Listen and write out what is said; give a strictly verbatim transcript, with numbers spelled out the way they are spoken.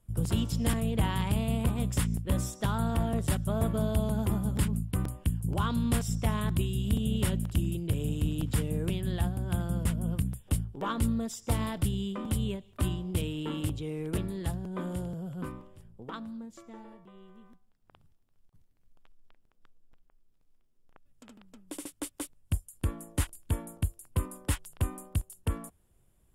'Cause each night I ask the stars up above, why must I be a teenager in love? Why must I be a teenager in love? Why must I be?